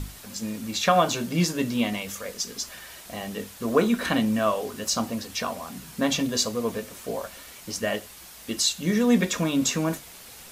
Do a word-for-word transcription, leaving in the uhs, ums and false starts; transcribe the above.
And these chelons are, these are the D N A phrases. And the way you kind of know that something's a chelon, mentioned this a little bit before, is that it's usually between two and